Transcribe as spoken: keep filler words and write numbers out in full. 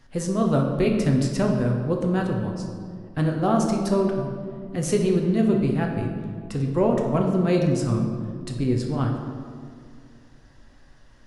His mother begged him to tell her what the matter was, and at last he told her, and said he would never be happy till he brought one of the maidens home to be his wife.